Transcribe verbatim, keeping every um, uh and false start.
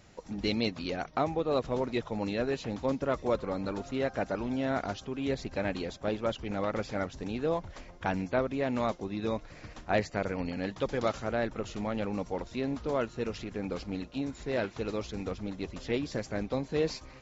de media. Han votado a favor diez comunidades, en contra cuatro. Andalucía, Cataluña, Asturias y Canarias. País Vasco y Navarra se han abstenido. Cantabria no ha acudido a esta reunión. El tope bajará el próximo año al uno por ciento, al cero coma siete en dos mil quince, al cero coma dos en dos mil dieciséis. Hasta entonces